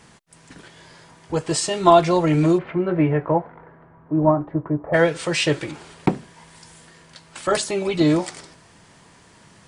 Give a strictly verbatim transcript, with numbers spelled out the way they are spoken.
With the SIM module removed from the vehicle, we want to prepare it for shipping. First thing we do